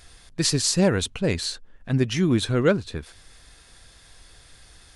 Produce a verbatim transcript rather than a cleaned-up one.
This is Sarah's place, and the Jew is her relative.